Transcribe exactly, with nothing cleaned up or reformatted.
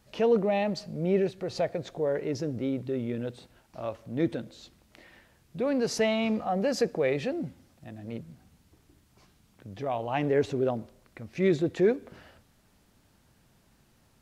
Kilograms meters per second square is indeed the units of newtons. Doing the same on this equation, and I need to draw a line there so we don't confuse the two.